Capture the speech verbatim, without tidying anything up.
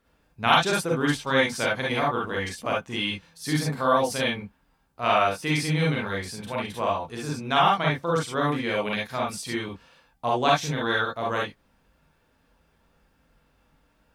not just the Bruce Franks, uh, Penny Hubbard race, but the Susan Carlson, uh, Stacey Newman race in twenty twelve. This is not my first rodeo when it comes to election rare, uh, right,